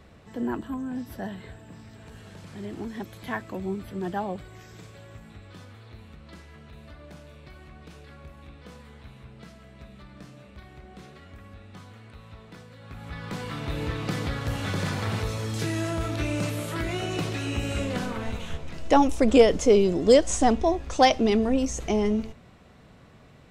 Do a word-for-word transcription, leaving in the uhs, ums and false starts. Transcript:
open up hard, so I didn't want to have to tackle one for my dog. Don't forget to live simple, collect memories, and